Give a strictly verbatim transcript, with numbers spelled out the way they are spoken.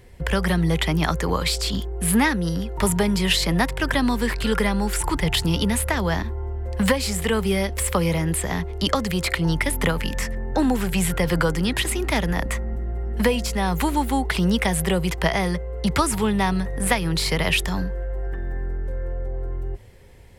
Program leczenia otyłości. Z nami pozbędziesz się nadprogramowych kilogramów skutecznie i na stałe. Weź zdrowie w swoje ręce i odwiedź klinikę Zdrowit. Umów wizytę wygodnie przez internet. Wejdź na w w w kropka klinika zdrowit kropka p l i pozwól nam zająć się resztą.